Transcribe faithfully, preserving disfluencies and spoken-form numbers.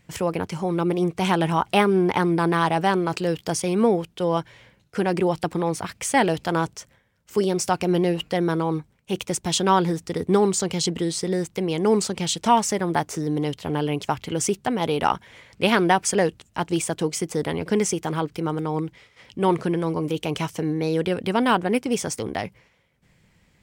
frågorna till honom, men inte heller ha en enda nära vän att luta sig emot och kunna gråta på någons axel, utan att få enstaka minuter med någon häktespersonal hit och dit. Någon som kanske bryr sig lite mer. Någon som kanske tar sig de där tio minuterna eller en kvart till att sitta med det idag. Det hände absolut att vissa tog sig tiden. Jag kunde sitta en halvtimme med någon. Någon kunde någon gång dricka en kaffe med mig. Och det, det var nödvändigt i vissa stunder.